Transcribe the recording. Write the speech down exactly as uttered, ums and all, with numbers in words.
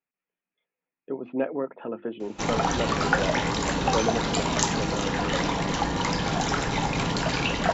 It was network television's first medical drama, for limited